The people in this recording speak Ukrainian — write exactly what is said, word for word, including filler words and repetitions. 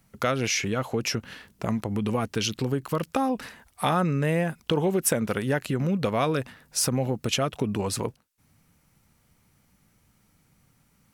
каже, що я хочу там побудувати житловий квартал, а не торговий центр, як йому давали з самого початку дозвіл.